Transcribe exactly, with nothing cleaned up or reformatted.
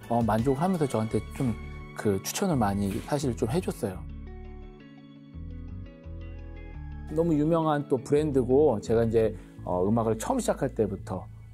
어, 만족하면서 저한테 좀 그 추천을 많이 사실 좀 해줬어요. 너무 유명한 또 브랜드고 제가 이제 어, 음악을 처음 시작할 때부터